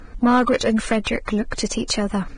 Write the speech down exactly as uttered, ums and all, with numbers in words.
Margaret and Frederick looked at each other.